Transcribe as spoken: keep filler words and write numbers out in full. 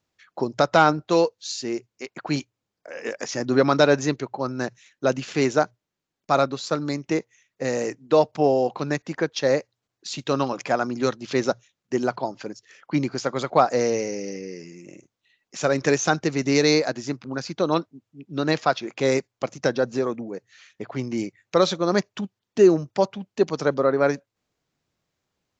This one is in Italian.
conta tanto. Se e qui eh, se dobbiamo andare ad esempio con la difesa, paradossalmente eh, dopo Connecticut c'è Seton Hall che ha la miglior difesa della conference, quindi questa cosa qua è... sarà interessante vedere ad esempio una Seton Hall, non è facile, che è partita già zero due, e quindi però secondo me tutte un po' tutte potrebbero arrivare